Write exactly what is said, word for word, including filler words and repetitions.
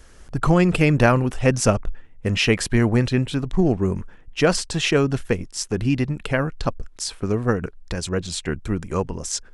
The coin came down with heads up, and Shakespeare went into the pool room just to show the fates that he didn't care twopence for the verdict as registered through the obulus.